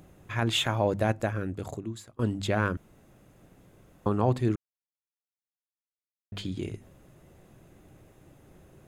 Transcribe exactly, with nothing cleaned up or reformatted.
هل شهادت دهند به خلوص آن جمع آنات روکیه